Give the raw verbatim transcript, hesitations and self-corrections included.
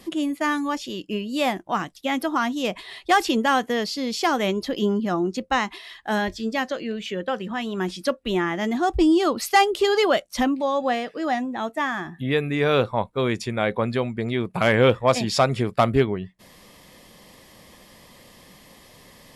轻松，我是于燕。哇，今天做欢喜，邀请到的是少年出英雄，这摆呃真正做优秀，到底欢迎嘛是做拼的，咱的好朋友 ，Thank you 立委陈柏惟委员老早。于燕你好，吼，各位亲爱的观众朋友，大家好，我是 Thank you 陈柏惟。